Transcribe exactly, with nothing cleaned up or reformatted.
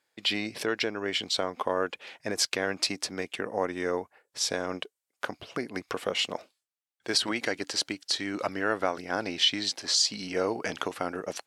G third generation sound card, and it's guaranteed to make your audio sound completely professional. This week I get to speak to Amira Valiani. She's the C E O and co-founder of